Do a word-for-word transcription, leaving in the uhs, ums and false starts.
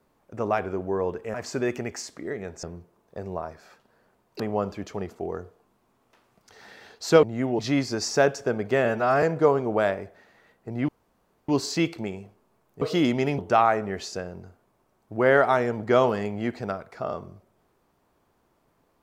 the light of the world, and so they can experience Him in life. twenty-one through twenty-four. So you will, Jesus said to them again, I am going away, and you will seek me. He, meaning die in your sin. Where I am going, you cannot come.